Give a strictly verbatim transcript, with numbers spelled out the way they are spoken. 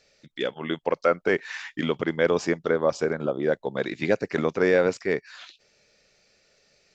Limpiamos. Lo importante y lo primero siempre va a ser en la vida comer. Y fíjate que el otro día ves que